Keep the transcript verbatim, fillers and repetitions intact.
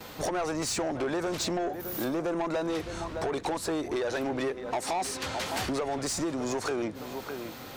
Premières éditions de l'Eventimo, l'événement de l'année pour les conseils et agents immobiliers en France. Nous avons décidé de vous offrir une